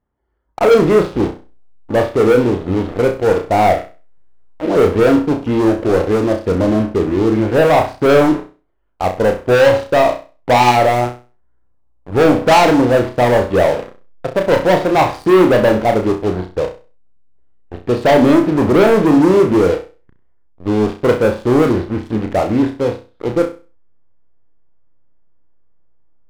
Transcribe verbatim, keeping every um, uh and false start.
Além disso, nós queremos nos reportar a um evento que ocorreu na semana anterior em relação à proposta para voltarmos às salas de aula. Essa proposta nasceu da bancada de oposição, especialmente do grande líder dos professores, dos sindicalistas, o